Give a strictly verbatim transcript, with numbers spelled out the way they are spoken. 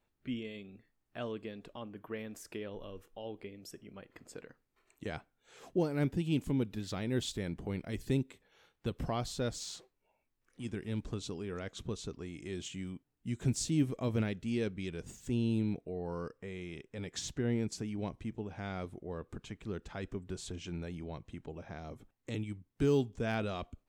being elegant on the grand scale of all games that you might consider. Yeah. Well, and I'm thinking from a designer standpoint, I think the process, either implicitly or explicitly, is you you conceive of an idea, be it a theme or a an experience that you want people to have or a particular type of decision that you want people to have, and you build that up